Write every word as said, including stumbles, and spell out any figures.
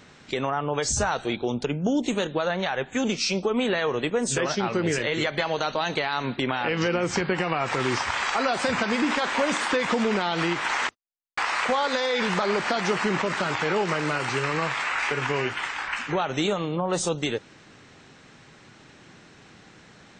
che non hanno versato i contributi per guadagnare più di cinquemila euro di pensione al mese, e gli abbiamo dato anche ampi margini. E ve la siete cavata, visto. Allora, senta, mi dica queste comunali, qual è il ballottaggio più importante? Roma, immagino, no? Per voi. Guardi, io non le so dire.